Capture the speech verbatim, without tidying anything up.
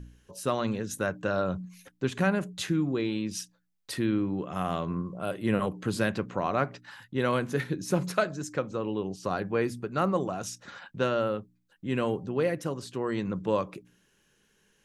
selling is that uh, there's kind of two ways to, um, uh, you know, present a product, you know, and sometimes this comes out a little sideways, but nonetheless, the, you know, the way I tell the story in the book,